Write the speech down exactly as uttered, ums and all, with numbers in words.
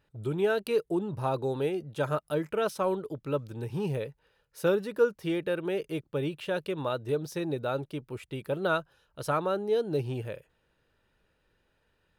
दुनिया के उन भागों में जहाँ अल्ट्रासाउंड उपलब्ध नहीं है, सर्जिकल थिएटर में एक परीक्षा के माध्यम से निदान की पुष्टि करना असामान्य नहीं है।